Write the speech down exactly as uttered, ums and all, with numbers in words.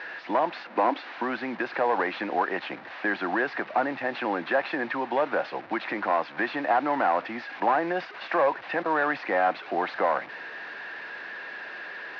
Lumps, bumps, bruising, discoloration, or itching. There's a risk of unintentional injection into a blood vessel, which can cause vision abnormalities, blindness, stroke, temporary scabs, or scarring.